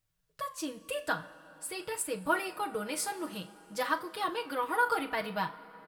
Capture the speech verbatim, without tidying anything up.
ତ ଚିନ୍ତିତ? ସେଇଟା ସେଭଳି ଏକ ଡୋନେସନ୍ ନୁହେଁ ଯାହାକୁ କି ଆମେ ଗ୍ରହଣ କରିପାରିବା।